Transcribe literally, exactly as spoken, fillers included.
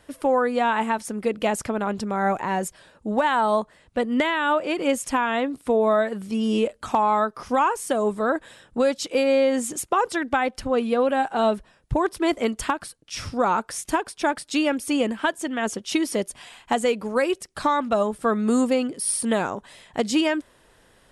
for you. I have some good guests coming on tomorrow as well. But now it is time for the car crossover, which is sponsored by Toyota of Portsmouth and Tux Trucks. Tux Trucks G M C in Hudson, Massachusetts has a great combo for moving snow. A G M